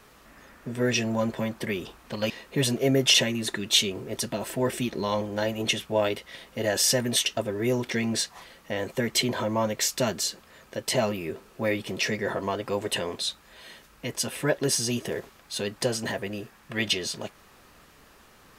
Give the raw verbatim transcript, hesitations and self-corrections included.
version one point three. The late. Here's an image Chinese Guqing. It's about four feet long, nine inches wide. It has seven of a real strings and thirteen harmonic studs that tell you where you can trigger harmonic overtones. It's a fretless Zither, so it doesn't have any bridges like